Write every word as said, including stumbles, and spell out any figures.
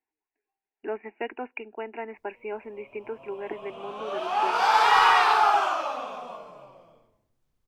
los efectos que encuentran esparcidos en distintos lugares del mundo de los sueños.